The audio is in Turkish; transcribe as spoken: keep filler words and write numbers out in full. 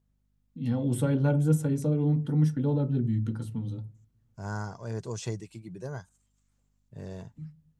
Yani uzaylılar bize sayısalları unutturmuş bile olabilir büyük bir kısmımıza. Ha, evet, o şeydeki gibi değil mi? Ee,